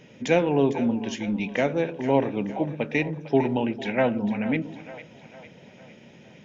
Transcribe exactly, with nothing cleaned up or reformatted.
Finalitzada la documentació indicada, l'òrgan competent formalitzarà el nomenament.